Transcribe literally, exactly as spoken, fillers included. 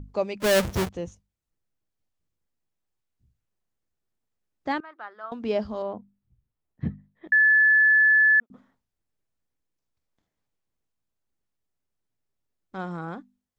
cómico de chistes. Dame el balón, viejo. Ajá.